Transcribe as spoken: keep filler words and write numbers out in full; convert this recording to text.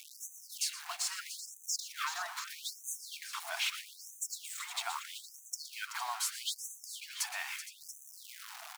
Professional. Free job. Today.